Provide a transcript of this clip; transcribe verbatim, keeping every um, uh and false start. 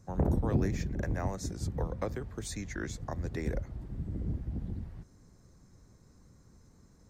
perform correlation analysis or other procedures on the data.